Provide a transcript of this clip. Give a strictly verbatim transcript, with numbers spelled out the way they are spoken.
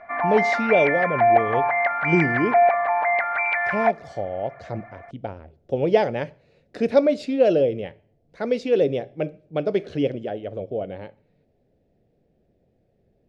ไม่เชื่อว่ามันเวิร์กหรือแค่ขอคำอธิบายผมว่ายากนะคือถ้าไม่เชื่อเลยเนี่ยถ้าไม่เชื่อเลยเนี่ยมันมันต้องไปเคลียร์กันใหญ่อย่างสมควรนะฮะ